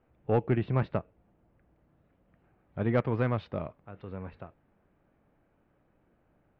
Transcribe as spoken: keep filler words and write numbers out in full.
お送りしました。ありがとうございました。ありがとうございました。